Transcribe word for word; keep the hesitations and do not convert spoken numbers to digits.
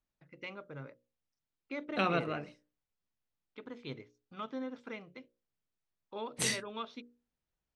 las que tengo, pero a ver. ¿Qué A ver, prefieres? dale. ¿Qué prefieres? ¿No tener frente o tener un hocico?